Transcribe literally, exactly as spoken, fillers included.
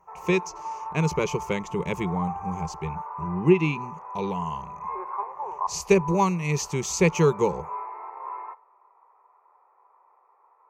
fit. And a special thanks to everyone who has been reading along. Step one is to set your goal.